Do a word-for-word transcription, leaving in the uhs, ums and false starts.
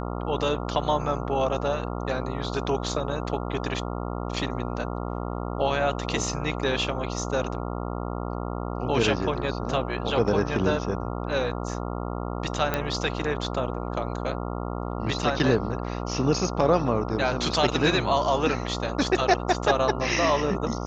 O da tamamen bu arada yani yüzde doksanı Tokyo Drift filminden. O hayatı kesinlikle yaşamak isterdim. O, o Japonya tabii. O Japonya'da evet. Bir tane müstakil ev tutardım kanka. Müstakil ev mi? Sınırsız param var diyorum. Yani tutardım dedim al alırım işte. Yani tutar, tutar anlamda alırdım.